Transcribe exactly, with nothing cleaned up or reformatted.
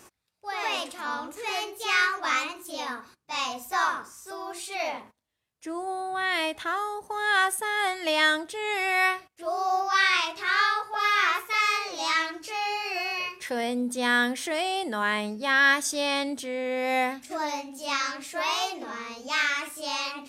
惠崇春江晚景，北宋苏轼。竹外桃花三两枝，竹外桃花三两枝。春江水暖鸭先知，春江水暖鸭先知。